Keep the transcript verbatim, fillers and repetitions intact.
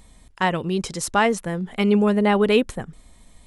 I don't mean to despise them any more than I would ape them.